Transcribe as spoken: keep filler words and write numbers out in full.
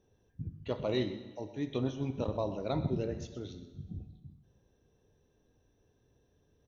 Que per ell el tríton és l'interval de gran poder expressiu.